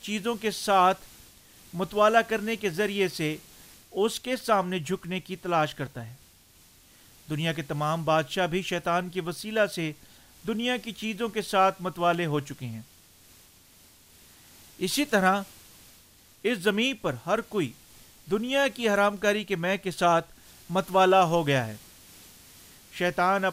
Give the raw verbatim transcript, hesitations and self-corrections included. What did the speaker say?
چیزوں کے ساتھ مطالعہ کرنے کے ذریعے سے اس کے سامنے جھکنے کی تلاش کرتا ہے۔ دنیا کے تمام بادشاہ بھی شیطان کے وسیلہ سے دنیا کی چیزوں کے ساتھ متوالے ہو چکے ہیں۔ اسی طرح اس زمین پر ہر کوئی دنیا کی حرام کاری کے مے کے ساتھ متوالا ہو گیا ہے۔ شیطان